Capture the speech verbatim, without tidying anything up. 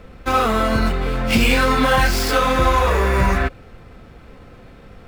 Heal my soul.